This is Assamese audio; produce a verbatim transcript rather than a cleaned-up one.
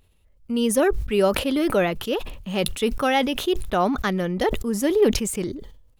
নিজৰ প্ৰিয় খেলুৱৈগৰাকীয়ে হেট্ৰিক কৰা দেখি টম আনন্দত উজলি উঠিছিল